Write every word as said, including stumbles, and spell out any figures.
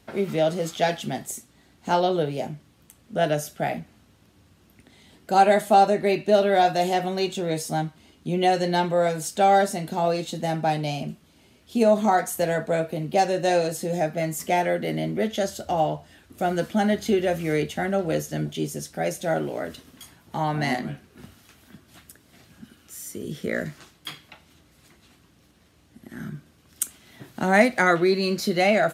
revealed his judgments. Hallelujah. Let us pray. God our Father, great builder of the heavenly Jerusalem, you know the number of the stars and call each of them by name. Heal hearts that are broken. Gather those who have been scattered and enrich us all from the plenitude of your eternal wisdom, Jesus Christ our Lord. Amen. Amen. Let's see here. Um, all right, our reading today, our